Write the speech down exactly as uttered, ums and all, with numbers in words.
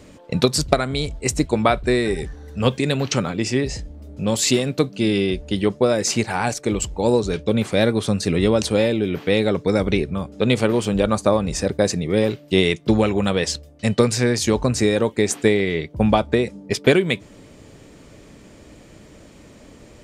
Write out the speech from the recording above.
Entonces para mí este combate no tiene mucho análisis. No siento que, que yo pueda decir, ah, es que los codos de Tony Ferguson, si lo lleva al suelo y le pega, lo puede abrir. No, Tony Ferguson ya no ha estado ni cerca de ese nivel que tuvo alguna vez. Entonces yo considero que este combate, espero y me